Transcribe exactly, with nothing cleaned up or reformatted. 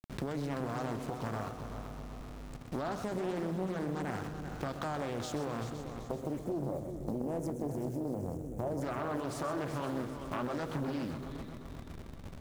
توزع على الفقراء. وأخذوا يلومون المرأة فقال يسوع اتركوها، لماذا تزعجونها؟ هذا عمل صالح عملته لي.